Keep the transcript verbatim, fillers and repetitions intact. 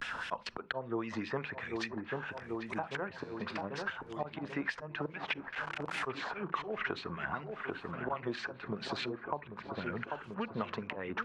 But Don Luisi is implicated. That very circumstance argues the extent of the mischief. For so cautious a man, one whose sentiments are so publicly known, would not engage